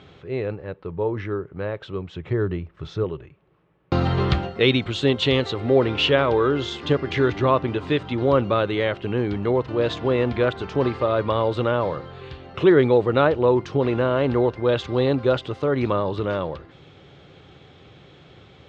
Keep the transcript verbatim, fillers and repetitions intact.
in at the Bossier Maximum Security Facility. eighty percent chance of morning showers. Temperatures dropping to fifty-one by the afternoon. Northwest wind gust to twenty-five miles an hour. Clearing overnight, low twenty-nine. Northwest wind gust to thirty miles an hour.